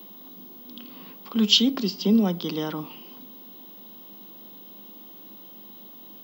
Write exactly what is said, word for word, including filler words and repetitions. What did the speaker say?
включи кристину агилеру